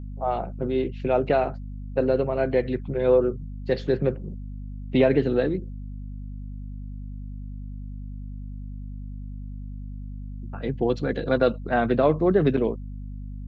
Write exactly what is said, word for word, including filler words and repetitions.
हाँ, अभी फिलहाल क्या चल रहा है तुम्हारा डेडलिफ्ट में और चेस्ट प्रेस में? पीआर क्या चल रहा है अभी? भाई बहुत बेटर, मतलब विदाउट रोड या विद रोड?